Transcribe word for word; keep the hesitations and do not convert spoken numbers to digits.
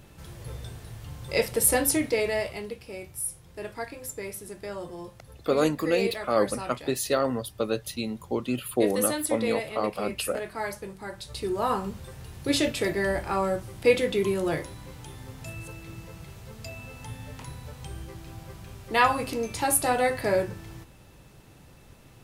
If the sensor data indicates that a parking space is available, byddai'n gwneud pawb yn hapus iawn os bydde ti'n codi'r ffôn a ffonio pawb adre. If the sensor data indicates that a car has been parked too long, we should trigger our PagerDuty alert. Now we can test out our code